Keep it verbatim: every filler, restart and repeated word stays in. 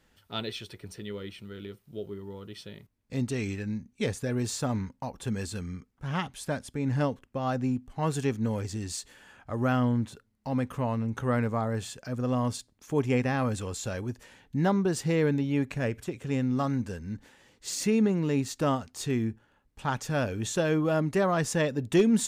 And it's just a continuation, really, of what we were already seeing. Indeed. And yes, there is some optimism. Perhaps that's been helped by the positive noises around Omicron and coronavirus over the last forty-eight hours or so, with numbers here in the U K, particularly in London, seemingly start to plateau. So, um, dare I say it, the doom